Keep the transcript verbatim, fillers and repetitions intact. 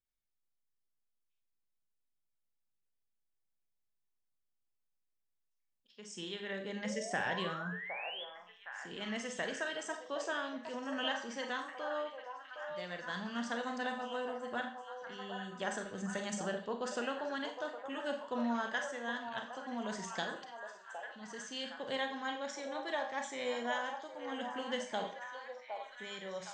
Es que sí, yo creo que es necesario. Sí, es necesario saber esas cosas, aunque uno no las use tanto, de verdad uno no sabe cuándo las va a poder ocupar. Y ya se pues enseña súper poco, solo como en estos clubes, como acá se dan harto como los scouts. No sé si es, co- era como algo así o no, pero acá se da harto como en los clubes de scout. Pero